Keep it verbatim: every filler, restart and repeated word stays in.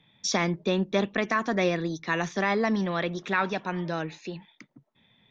Cente è interpretata da Enrica, la sorella minore di Claudia Pandolfi.